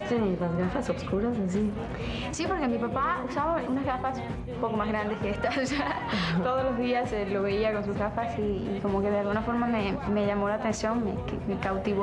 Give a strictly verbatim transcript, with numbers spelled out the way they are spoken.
Las gafas oscuras así. Sí, porque mi papá usaba unas gafas un poco más grandes que estas. O sea, todos los días lo veía con sus gafas y, y como que de alguna forma me, me llamó la atención, me, me cautivó.